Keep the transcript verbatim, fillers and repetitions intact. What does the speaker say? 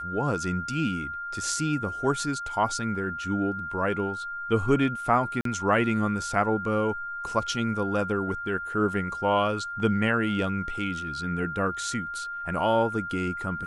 was, indeed, to see the horses tossing their jeweled bridles, the hooded falcons riding on the saddlebow, clutching the leather with their curving claws, the merry young pages in their dark suits, and all the gay company